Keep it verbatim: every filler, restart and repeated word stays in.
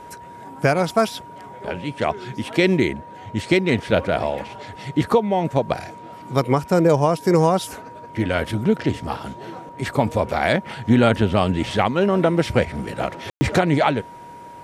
Wäre das was? Ja, sicher. Ich kenne den. Ich kenne den Flatterhaus. Ich komme morgen vorbei. Was macht dann der Horst den Horst? Die Leute glücklich machen. Ich komme vorbei, die Leute sollen sich sammeln und dann besprechen wir das. Ich kann nicht alle